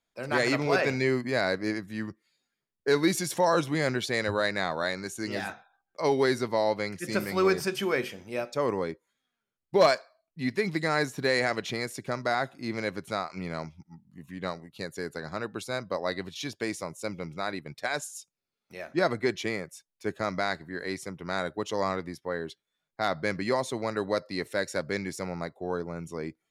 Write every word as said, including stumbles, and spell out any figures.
They're not. Yeah, even play. with the new. Yeah, if, if you, at least as far as we understand it right now, right, and this thing yeah. is always evolving. It's seemingly. a fluid situation. Yeah, totally. But you think the guys today have a chance to come back, even if it's not, you know, if you don't, we can't say it's like one hundred percent, but like if it's just based on symptoms, not even tests, yeah, you have a good chance to come back if you're asymptomatic, which a lot of these players have been. But you also wonder what the effects have been to someone like Corey Linsley